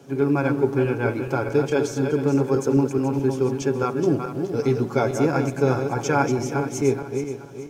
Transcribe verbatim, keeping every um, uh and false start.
În mare acoperire realitate, ceea ce se întâmplă în învățământul nostru este orice, dar nu educație, adică acea acție